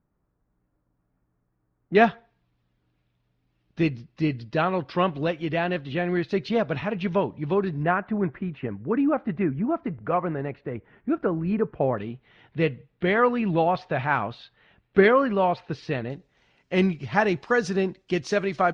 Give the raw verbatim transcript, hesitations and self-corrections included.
Yeah. Did did Donald Trump let you down after January sixth? Yeah, but how did you vote? You voted not to impeach him. What do you have to do? You have to govern the next day. You have to lead a party that barely lost the House, barely lost the Senate, and had a president get seventy-five